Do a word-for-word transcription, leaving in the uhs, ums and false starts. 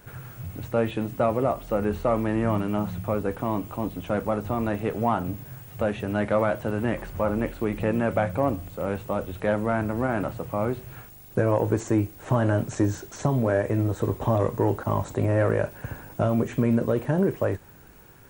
the stations double up, so there's so many on, and I suppose they can't concentrate. By the time they hit one station, they go out to the next. By the next weekend, they're back on, so it's like just going round and round, I suppose. There are obviously finances somewhere in the sort of pirate broadcasting area, um, which mean that they can replace